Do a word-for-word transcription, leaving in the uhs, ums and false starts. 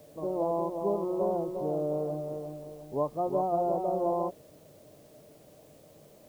كل شيء وقد علم